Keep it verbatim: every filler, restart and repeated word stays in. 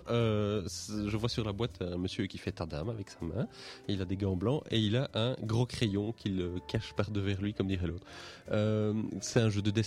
Euh, je vois sur la boîte un monsieur qui fait tadam avec sa main. Il a des gants blancs et il a un gros crayon qu'il cache par devers lui, comme dirait l'autre. Euh, c'est un jeu de dessin.